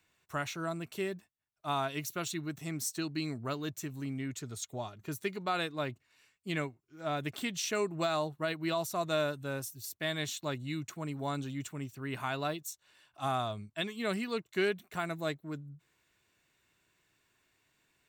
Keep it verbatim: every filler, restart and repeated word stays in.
pressure on the kid, uh, especially with him still being relatively new to the squad. Because think about it, like, you know, uh, the kid showed well, right? We all saw the the Spanish like U twenty-ones or U twenty-three highlights. Um, and, you know, he looked good kind of like with